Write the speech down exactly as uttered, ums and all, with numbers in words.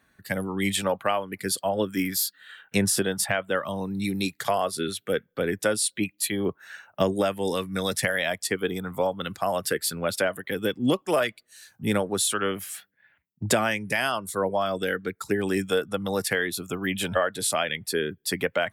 kind of a regional problem because all of these incidents have their own unique causes, but but it does speak to a level of military activity and involvement in politics in West Africa that looked like, you know, was sort of dying down for a while there, but clearly the the militaries of the region are deciding to to get back